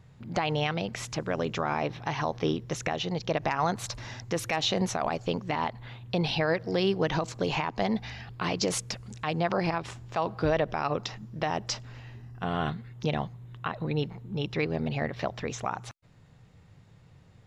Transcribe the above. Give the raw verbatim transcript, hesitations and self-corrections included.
dynamics to really drive a healthy discussion, to get a balanced discussion. So I think that inherently would hopefully happen. I just, I never have felt good about that, uh, you know, I, we need, need three women here to fill three slots.